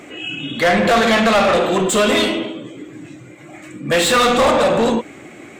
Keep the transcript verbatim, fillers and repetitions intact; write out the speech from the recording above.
గంటల గంటలు అక్కడ కూర్చొని మెషలతో డబ్బు